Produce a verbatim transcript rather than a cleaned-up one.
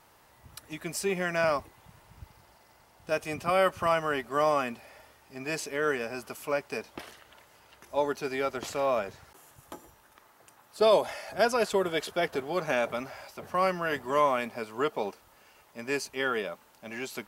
you can see here now that the entire primary grind in this area has deflected over to the other side. So, as I sort of expected would happen, the primary grind has rippled in this area, and there's just a